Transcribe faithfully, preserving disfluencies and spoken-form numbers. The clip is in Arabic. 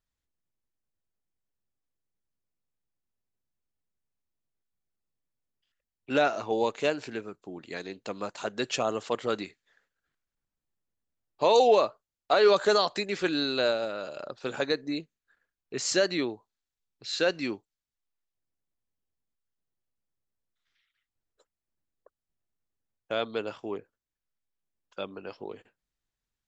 لا، هو كان في ليفربول، يعني انت ما تحددش على الفترة دي. هو. ايوه كده، اعطيني في ال- في الحاجات دي. الساديو. الساديو. تمام من اخويا. تمام من اخويا.